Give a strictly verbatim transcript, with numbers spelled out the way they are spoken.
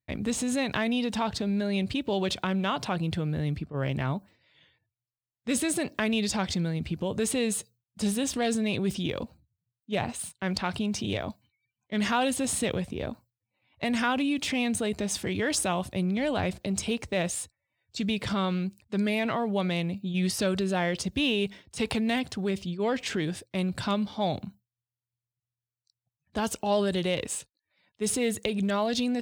This isn't, I need to talk to a million people, which I'm not talking to a million people right now. This isn't, I need to talk to a million people. This is, does this resonate with you? Yes, I'm talking to you. And how does this sit with you? And how do you translate this for yourself in your life and take this to become the man or woman you so desire to be, to connect with your truth and come home? That's all that it is. This is acknowledging the